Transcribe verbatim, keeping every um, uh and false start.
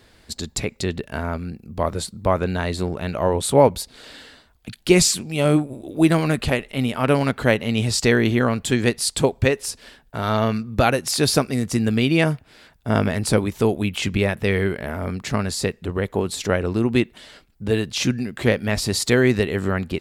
detected um, by the by the nasal and oral swabs. I guess, you know, we don't want to create any. I don't want to create any hysteria here on Two Vets Talk Pets, um, but it's just something that's in the media, um, and so we thought we should be out there um, trying to set the record straight a little bit. That it shouldn't create mass hysteria. That everyone gets